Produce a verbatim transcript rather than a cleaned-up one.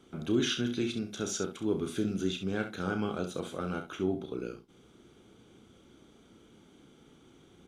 der durchschnittlichen Tastatur befinden sich mehr Keime als auf einer Klobrille.